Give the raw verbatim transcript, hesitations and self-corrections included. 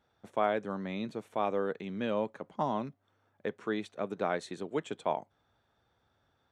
the remains of Father Emil Capon, a priest of the Diocese of Wichita.